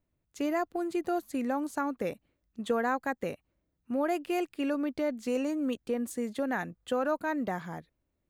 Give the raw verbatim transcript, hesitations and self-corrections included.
ᱪᱮᱨᱟᱯᱩᱧᱡᱤ ᱫᱚ ᱥᱤᱞᱚᱝ ᱥᱟᱣᱛᱮ ᱡᱚᱲᱟᱣ ᱠᱟᱛᱮ ᱢᱚᱲᱮᱜᱮᱞ ᱠᱤᱞᱳᱢᱤᱴᱟᱨ ᱡᱮᱞᱮᱧ ᱢᱤᱫᱴᱟᱝ ᱥᱤᱨᱡᱚᱱᱟᱱ ᱪᱚᱨᱚᱠ ᱟᱱ ᱰᱟᱦᱟᱨ ᱾